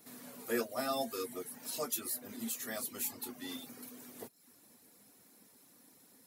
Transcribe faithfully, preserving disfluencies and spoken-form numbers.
They allow the, the clutches in each transmission to be